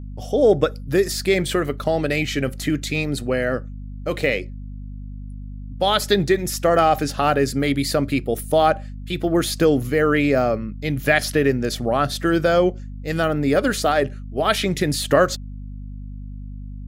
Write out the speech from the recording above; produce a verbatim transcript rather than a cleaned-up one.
a whole, but this game's sort of a culmination of two teams where, okay, Boston didn't start off as hot as maybe some people thought. People were still very um, invested in this roster, though. And then on the other side, Washington starts